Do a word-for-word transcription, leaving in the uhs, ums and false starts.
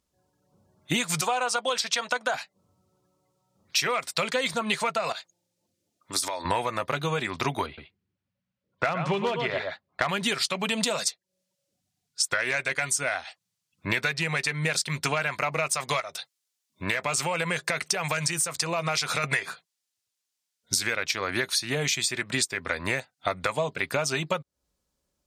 Их в два раза больше, чем тогда. Черт, только их нам не хватало. Взволнованно проговорил другой. Там, Там двуногие. Командир, что будем делать? Стоять до конца. Не дадим этим мерзким тварям пробраться в город. Не позволим их когтям вонзиться в тела наших родных. Зверочеловек в сияющей серебристой броне отдавал приказы и под...